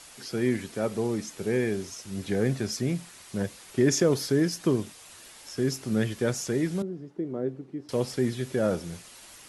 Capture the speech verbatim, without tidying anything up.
Isso aí, o G T A dois, três, em diante, assim, né? Que esse é o sexto, sexto, né? G T A seis, mas existem mais do que só seis G T As, né?